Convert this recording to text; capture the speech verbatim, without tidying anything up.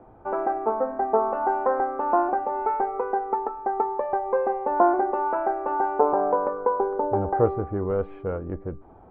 And of course, if you wish, uh, you could